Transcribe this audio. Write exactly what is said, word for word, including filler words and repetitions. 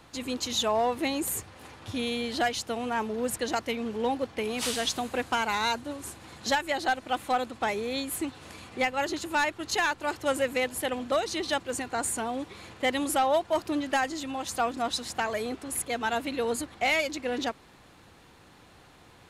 De vinte jovens que já estão na música, já tem um longo tempo, já estão preparados, já viajaram para fora do país. E agora a gente vai para o Teatro Arthur Azevedo, serão dois dias de apresentação, teremos a oportunidade de mostrar os nossos talentos, que é maravilhoso, é de grande apoio.